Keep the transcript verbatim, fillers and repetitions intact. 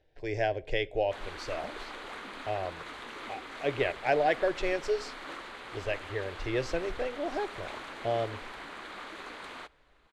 have a cakewalk themselves. Um, again, I like our chances. Does that guarantee us anything? Well, heck no. Um,